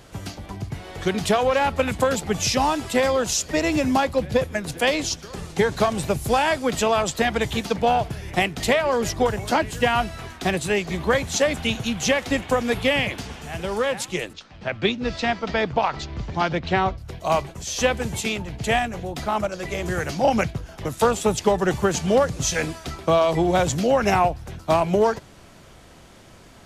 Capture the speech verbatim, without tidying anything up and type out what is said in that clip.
Couldn't tell what happened at first, but Sean Taylor spitting in Michael Pittman's face. Here comes the flag, which allows Tampa to keep the ball. And Taylor, who scored a touchdown, and it's a great safety, ejected from the game. And the Redskins have beaten the Tampa Bay Bucs by the count of seventeen to ten. And we'll comment on the game here in a moment. But first, let's go over to Chris Mortensen, uh, who has more now. Uh, Mort.